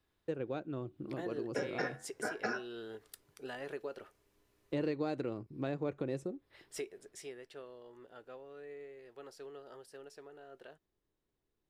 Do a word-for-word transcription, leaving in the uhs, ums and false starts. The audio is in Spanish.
R cuatro, no, no me acuerdo el, cómo se llama. Eh, sí, sí, el, la R cuatro. R cuatro, ¿vas a jugar con eso? Sí, sí, de hecho acabo de, bueno, hace, uno, hace una semana atrás